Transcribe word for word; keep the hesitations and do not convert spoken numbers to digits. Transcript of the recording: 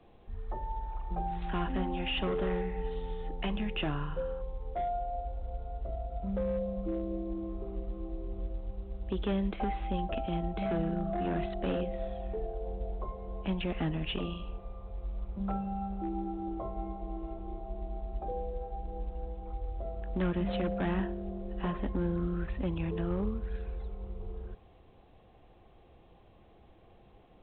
Soften your shoulders and your jaw. Begin to sink into your space and your energy. Notice your breath as it moves in your nose